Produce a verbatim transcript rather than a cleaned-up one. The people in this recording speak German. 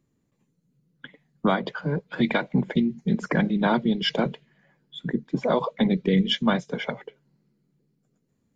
Weitere Regatten finden in Skandinavien statt, so gibt es auch eine dänische Meisterschaft.